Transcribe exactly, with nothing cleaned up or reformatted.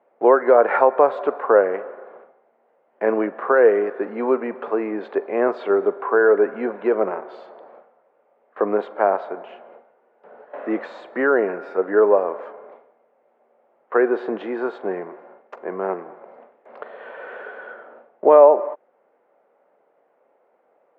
Lord God, help us to pray, and we pray that you would be pleased to answer the prayer that you've given us from this passage, the experience of your love. Pray this in Jesus' name. Amen. Well,